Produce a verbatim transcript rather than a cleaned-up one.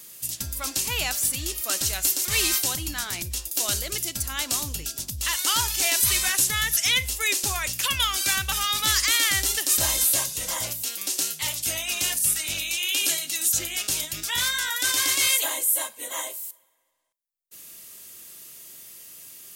From K F C for just three forty-nine for a limited time only. At all K F C restaurants in Freeport. Come on, Grand Bahama, and spice up your life. At K F C, they do chicken right. Spice up your life.